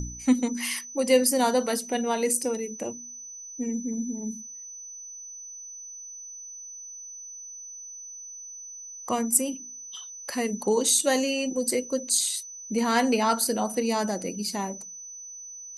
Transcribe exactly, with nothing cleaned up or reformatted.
मुझे भी सुना दो बचपन वाली स्टोरी तो। हम्म हम्म हम्म। कौन सी? खरगोश वाली मुझे कुछ ध्यान नहीं, आप सुनाओ फिर याद आ जाएगी शायद।